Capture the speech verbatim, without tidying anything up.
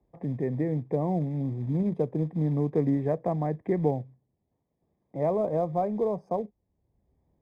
entendeu? Então, uns vinte a trinta minutos ali já tá mais do que bom. Ela ela vai engrossar o